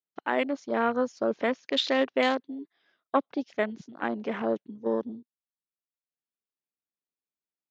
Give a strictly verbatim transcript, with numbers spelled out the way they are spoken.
eines Jahres soll festgestellt werden, ob die Grenzen eingehalten wurden.